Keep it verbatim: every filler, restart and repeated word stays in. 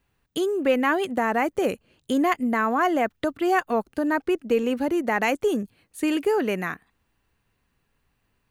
ᱤᱧ ᱵᱮᱱᱟᱣᱤᱡ ᱫᱟᱨᱟᱭᱛᱮ ᱤᱧᱟᱹᱜ ᱱᱟᱶᱟ ᱞᱮᱯᱴᱚᱯ ᱨᱮᱭᱟᱜ ᱚᱠᱛᱚ ᱱᱟᱹᱯᱤᱛ ᱰᱮᱞᱤᱵᱷᱟᱨᱤ ᱫᱟᱨᱟᱭᱛᱤᱧ ᱥᱤᱞᱜᱟᱹᱣ ᱞᱮᱱᱟ ᱾